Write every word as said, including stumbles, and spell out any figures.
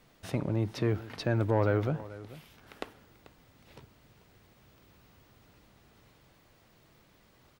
I think we need to turn the board over.